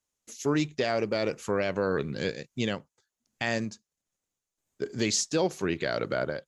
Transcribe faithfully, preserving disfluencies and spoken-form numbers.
freaked out about it forever. And, uh, you know, and th- they still freak out about it.